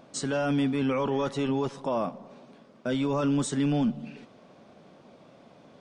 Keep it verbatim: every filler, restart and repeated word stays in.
الإسلام بالعروة الوثقى. أيها المسلمون،